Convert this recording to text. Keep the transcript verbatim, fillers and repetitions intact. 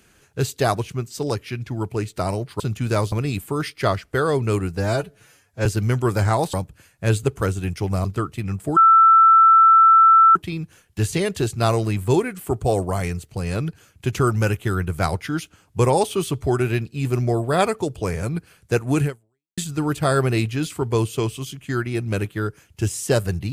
establishment selection to replace Donald Trump in two thousand twenty. First, Josh Barro noted that, as a member of the House, Trump as the presidential nominee. thirteen and fourteen, DeSantis not only voted for Paul Ryan's plan to turn Medicare into vouchers, but also supported an even more radical plan that would have raised the retirement ages for both Social Security and Medicare to seventy.